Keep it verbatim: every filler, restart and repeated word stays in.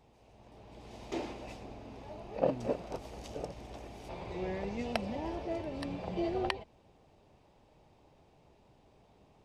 Where you never